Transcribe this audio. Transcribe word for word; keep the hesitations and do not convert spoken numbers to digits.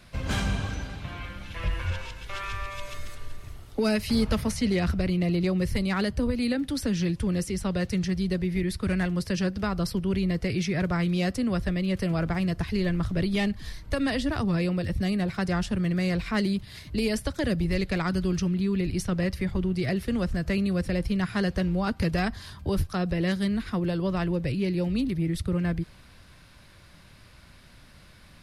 وفي تفاصيل أخبارنا لليوم الثاني على التوالي، لم تسجل تونس إصابات جديدة بفيروس كورونا المستجد بعد صدور نتائج أربعمائة وثمانية وأربعين تحليلا مخبريا تم إجراؤها يوم الاثنين الحادي عشر من مايو الحالي، ليستقر بذلك العدد الجملي للإصابات في حدود ألف واثنين وثلاثين حالة مؤكدة وفق بلاغ حول الوضع الوبائي اليومي لفيروس كورونا.